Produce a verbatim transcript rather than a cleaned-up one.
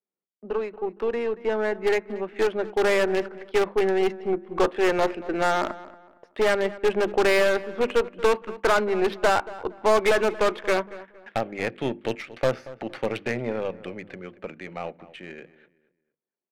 други култури. Отиваме директно в Южна Корея. Днес такива хуйновинисти ми подготвили едно след една стояне в Южна Корея. Се случват доста странни неща от моя гледна точка. Ами ето, точно това е потвърждение на думите ми от преди малко, че